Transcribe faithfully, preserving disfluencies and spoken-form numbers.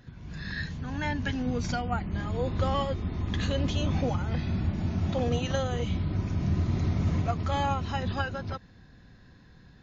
น้องแนนเป็นงูสวัสด์นะก็ขึ้นที่หัวตรงนี้เลยแล้วก็ท้ายๆก็จะ